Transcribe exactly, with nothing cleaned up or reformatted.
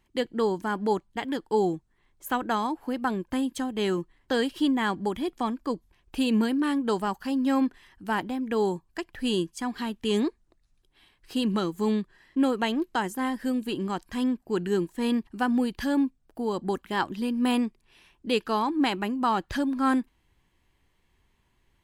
được đổ vào bột đã được ủ. Sau đó khuấy bằng tay cho đều, tới khi nào bột hết vón cục thì mới mang đổ vào khay nhôm và đem đổ cách thủy trong hai tiếng. Khi mở vung, nồi bánh tỏa ra hương vị ngọt thanh của đường phên và mùi thơm của bột gạo lên men. Để có mẻ bánh bò thơm ngon,